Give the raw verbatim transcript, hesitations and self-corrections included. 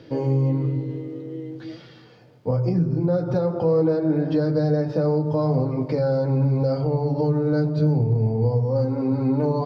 وإذ نتقنا الجبل فوقهم كأنه ظلة وظنوا